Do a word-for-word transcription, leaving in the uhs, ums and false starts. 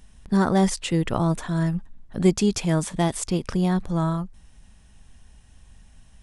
Not less true to all time are the details of that stately epilogue.